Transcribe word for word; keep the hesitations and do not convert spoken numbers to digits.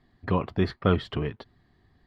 got this close to it.